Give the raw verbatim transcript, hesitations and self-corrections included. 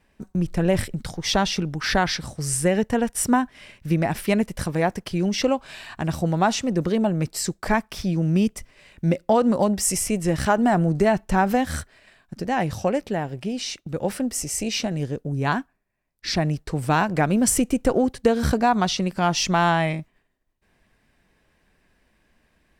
מתהלך עם תחושה של בושה שחוזרת על עצמה, והיא מאפיינת את חוויית הקיום שלו. אנחנו ממש מדברים על מצוקה קיומית מאוד מאוד בסיסית. זה אחד מעמודי התווך. אתה יודע, היכולת להרגיש באופן בסיסי שאני ראויה, שאני טובה, גם אם עשיתי טעות, דרך אגב, מה שנקרא אשמה,